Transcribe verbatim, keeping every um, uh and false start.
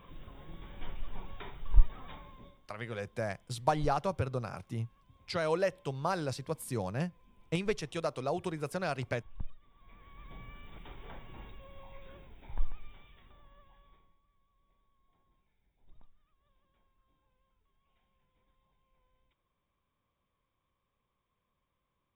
tra virgolette, sbagliato a perdonarti. Cioè ho letto male la situazione e invece ti ho dato l'autorizzazione a ripetere.